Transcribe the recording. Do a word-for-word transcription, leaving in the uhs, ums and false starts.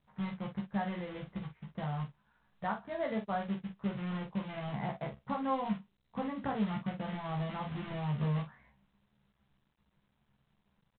niente, toccare l'elettricità. Datti a delle cose piccoline come... Eh, eh, quando, quando impari una cosa nuova, un hobby nuovo,